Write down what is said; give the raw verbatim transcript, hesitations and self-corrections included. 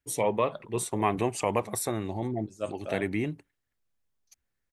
صعوبات. بص، هم عندهم صعوبات اصلا ان هم بالظبط اه. مغتربين.